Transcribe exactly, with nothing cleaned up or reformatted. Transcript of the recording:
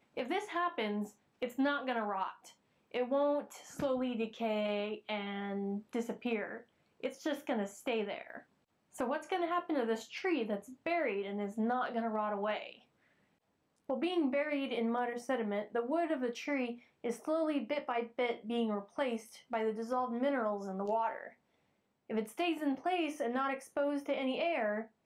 If this happens, it's not gonna rot. It won't slowly decay and disappear. It's just gonna stay there. So what's gonna happen to this tree that's buried and is not gonna rot away? Well, being buried in mud or sediment, the wood of the tree is slowly, bit by bit, being replaced by the dissolved minerals in the water. If it stays in place and not exposed to any air,